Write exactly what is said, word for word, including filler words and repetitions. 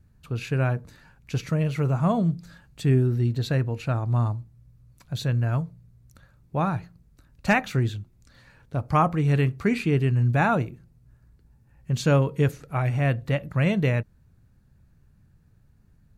was, should I just transfer the home to the disabled child mom? I said, no. Why? Tax reason. The property had appreciated in value. And so if I had da- granddad